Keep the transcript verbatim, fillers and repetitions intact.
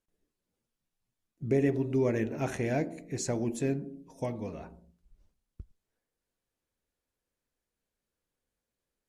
Bere munduaren ajeak ezagutzen joango da.